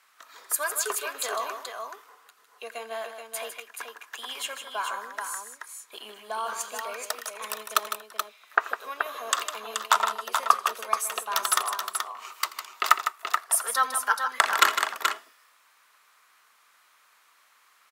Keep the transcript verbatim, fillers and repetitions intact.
So once you've done dough, you're going to take take these rubber bands that you lastly did, and you're going to put them on your hook, and you're going to use it to pull the rest of the bands off. So we're done with that.